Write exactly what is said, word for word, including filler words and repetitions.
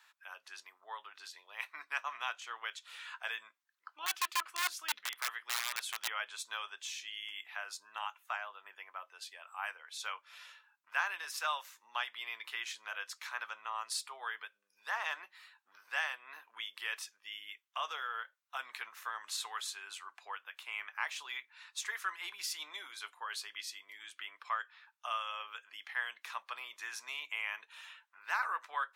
uh, Disney World or Disneyland. I'm not sure which. I didn't watch it too closely, to be perfectly honest with you. I just know that she has not filed anything about this yet either. So that in itself might be an indication that it's kind of a non-story, but then, then we get the other unconfirmed sources report that came actually straight from A B C News, of course, A B C News being part of the parent company, Disney, and that report